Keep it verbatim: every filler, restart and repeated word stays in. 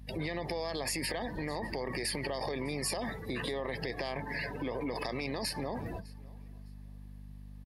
Yo no puedo dar la cifra, ¿no? Porque es un trabajo del MINSA y quiero respetar lo, los caminos, ¿no?